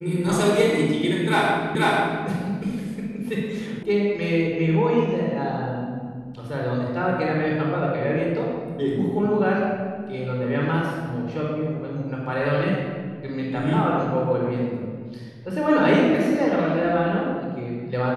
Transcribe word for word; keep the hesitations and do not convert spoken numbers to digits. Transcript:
No sabía ni siquiera entrar, entrar. Que me, me voy de la, o sea, de donde estaba, que era medio escampado, que había viento, Sí. busco un lugar que donde había más como shopping, unos paredones, que me Ujú. tapaban un poco el viento. Entonces, bueno, ahí empecé a levantar la mano y que levantaba